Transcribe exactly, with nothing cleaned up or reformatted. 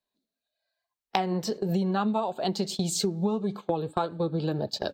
And the number of entities who will be qualified will be limited.